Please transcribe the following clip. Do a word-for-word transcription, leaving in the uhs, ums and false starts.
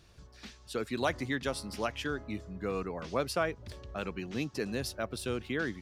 So if you'd like to hear Justin's lecture, you can go to our website. Uh, it'll be linked in this episode here. You